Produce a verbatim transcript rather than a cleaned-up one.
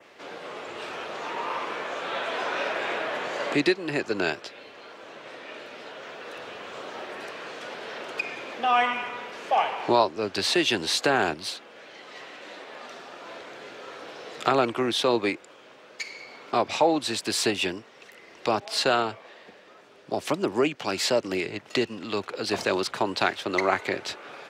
He didn't hit the net. Nine, five. Well, the decision stands. Alan Guru-Solby upholds his decision, but uh, well, from the replay, suddenly it didn't look as if there was contact from the racket.